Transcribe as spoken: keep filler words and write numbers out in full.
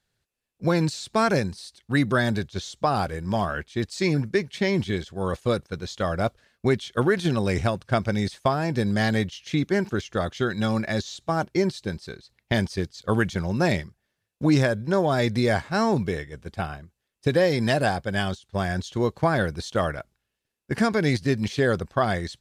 When Spotinst rebranded to Spot in March, it seemed big changes were afoot for the startup, which originally helped companies find and manage cheap infrastructure known as Spot instances, hence its original name. We had no idea how big at the time. Today, NetApp announced plans to acquire the startup. The companies didn't share the price,